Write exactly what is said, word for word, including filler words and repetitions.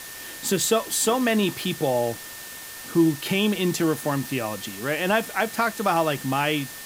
So, so, so many people who came into Reformed theology, right? And I've, I've talked about how like my